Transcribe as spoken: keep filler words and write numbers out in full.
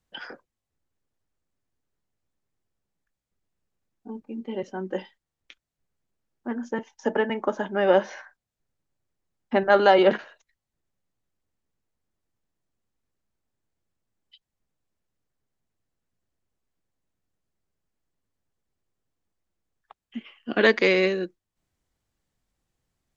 Ah, qué interesante. Bueno, se, se aprenden cosas nuevas en Outlier. Ahora que